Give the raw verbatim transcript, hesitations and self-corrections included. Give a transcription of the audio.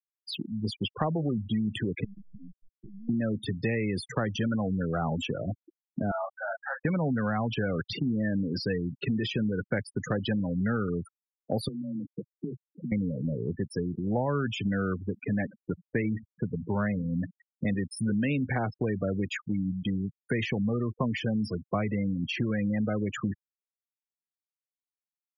this was probably due to a, you know, today is trigeminal neuralgia. Now, uh, trigeminal neuralgia, or T N, is a condition that affects the trigeminal nerve, also known as the fifth cranial nerve. It's a large nerve that connects the face to the brain, and it's the main pathway by which we do facial motor functions like biting and chewing, and by which we